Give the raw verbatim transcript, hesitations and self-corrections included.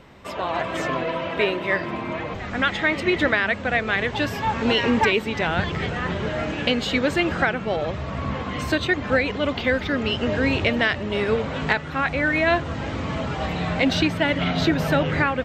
spot being here. I'm not trying to be dramatic, but I might have just meeting Daisy Duck, and she was incredible. Such a great little character meet and greet in that new Epcot area. And she said she was so proud of